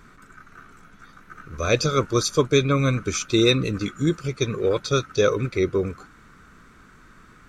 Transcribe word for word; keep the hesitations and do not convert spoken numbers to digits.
Weitere Busverbindungen bestehen in die übrigen Orte der Umgebung.